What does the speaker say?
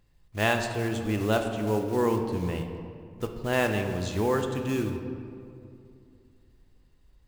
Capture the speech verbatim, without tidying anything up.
Masters, we left you a world to make. The planning was yours to do.